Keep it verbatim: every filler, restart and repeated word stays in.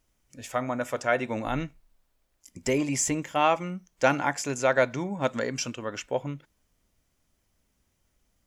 Ich fange mal in der Verteidigung an. Daly Sinkgraven, dann Axel Zagadou, hatten wir eben schon drüber gesprochen.